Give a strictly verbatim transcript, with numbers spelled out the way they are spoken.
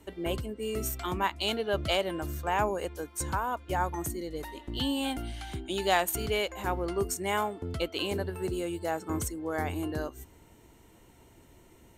making this. um I ended up adding a flower at the top. Y'all gonna see that at the end, and you guys see that how it looks now. At the end of the video, you guys gonna see where I end up